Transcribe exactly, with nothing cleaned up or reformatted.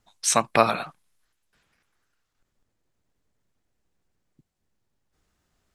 Sympa, là.